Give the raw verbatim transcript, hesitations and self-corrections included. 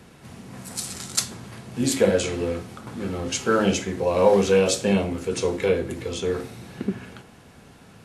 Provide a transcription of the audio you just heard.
These guys are the, you know, experienced people. I always ask them if it's okay because they're